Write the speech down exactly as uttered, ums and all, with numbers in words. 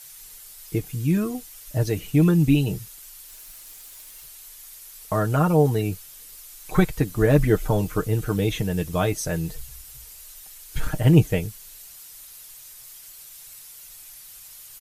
If you, as a human being, are not only quick to grab your phone for information and advice and anything,